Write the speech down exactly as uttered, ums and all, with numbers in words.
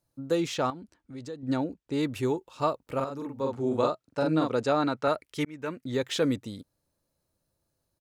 ತದ್ದೈಷಾಂ ವಿಜಜ್ಞೌ ತೇಭ್ಯೋ ಹ ಪ್ರಾದುರ್ಬಭೂವ ತನ್ನ ವ್ರಜಾನತ ಕಿಮಿದಂ ಯಕ್ಷಮಿತಿ।